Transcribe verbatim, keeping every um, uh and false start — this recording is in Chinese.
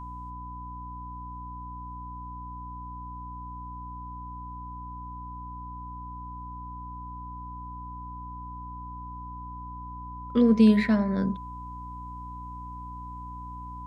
陆地上的